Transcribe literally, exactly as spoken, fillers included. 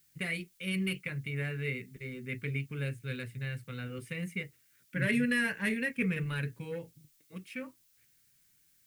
que hay N cantidad de, de, de películas relacionadas con la docencia, pero hay una, hay una que me marcó mucho,